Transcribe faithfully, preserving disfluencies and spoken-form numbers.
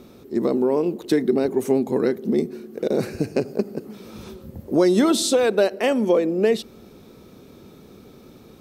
If I'm wrong, take the microphone, correct me. Uh, when you said the envoy nation,